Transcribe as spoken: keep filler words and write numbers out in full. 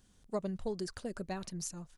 Robin pulled his cloak about himself.